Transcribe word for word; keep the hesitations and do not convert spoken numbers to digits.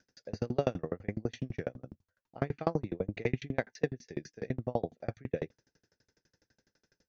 As a learner of English and German, I value engaging activities that involve everyday